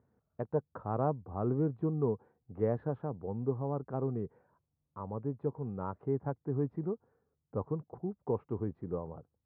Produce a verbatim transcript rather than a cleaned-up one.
একটা খারাপ ভালভের জন্য গ্যাস আসা বন্ধ হওয়ার কারণে আমাদের যখন না খেয়ে থাকতে হয়েছিল তখন খুব কষ্ট হয়েছিল আমার।